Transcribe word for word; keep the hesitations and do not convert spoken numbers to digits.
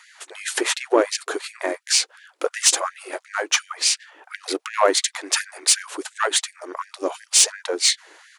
knew fifty ways of cooking eggs, but this time he had no choice, and was obliged to content himself with roasting them under the hot cinders.